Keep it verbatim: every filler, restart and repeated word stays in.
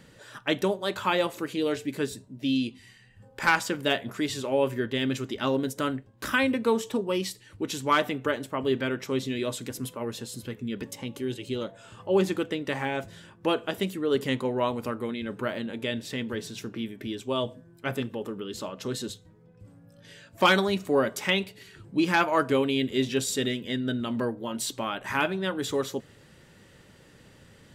I don't like High Elf for healers because the passive that increases all of your damage with the elements done kind of goes to waste, which is why I think Breton's probably a better choice. You know, you also get some spell resistance, making you a bit tankier as a healer. Always a good thing to have, but I think you really can't go wrong with Argonian or Breton. Again, same braces for PvP as well. I think both are really solid choices. Finally, for a tank, we have Argonian is just sitting in the number one spot. Having that resourceful